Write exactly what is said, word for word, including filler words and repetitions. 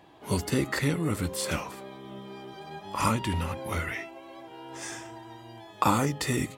will take care of itself. I do not worry. I take